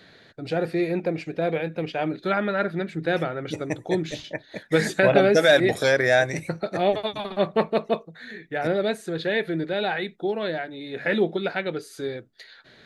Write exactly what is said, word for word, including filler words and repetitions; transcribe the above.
مش عارف ايه، انت مش متابع، انت مش عامل. قلت له يا عم انا عارف ان انا مش متابع، انا مش شتمتكمش بس وانا انا متابع بس ايه. البخاري يعني. اه يعني انا بس شايف ان ده لعيب كوره يعني حلو وكل حاجه، بس